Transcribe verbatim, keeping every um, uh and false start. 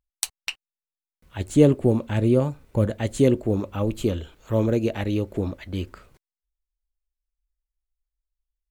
Achiel kuom ariyo kod achiel kuom auchiel romre gi ariyo kuom adek.